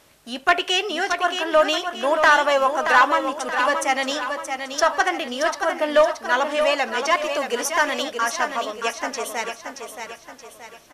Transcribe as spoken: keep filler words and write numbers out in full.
ఇప్పటికే నియోజకవర్గంలోని నూట అరవై ఒక్క గ్రామాన్ని చుట్టి వచ్చానని చొప్పదండి నియోజకవర్గంలో నలభై వేల మెజార్టీతో గెలుస్తానని ఆశాభావం వ్యక్తం చేశారు.